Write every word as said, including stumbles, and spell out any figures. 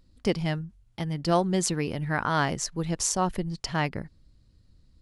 at him, and the dull misery in her eyes would have softened a tiger.